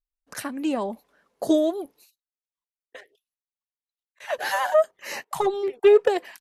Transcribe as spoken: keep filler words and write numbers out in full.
ครั้งเดียวคุ้ม คุ้มกริบเลย